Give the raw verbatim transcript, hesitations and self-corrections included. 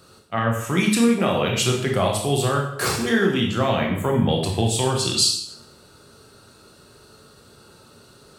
are free to acknowledge that the Gospels are clearly drawing from multiple sources.